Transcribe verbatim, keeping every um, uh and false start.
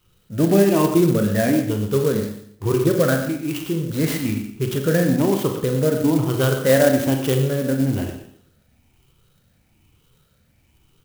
Dubai रावपी मल्याळी दंतवैज भुरगेपणांतली इश्टीण जेसली हिचे कडेन णव सप्टेंबर दोन हजार तेरा दिसा चेन्नय लग्न जालें.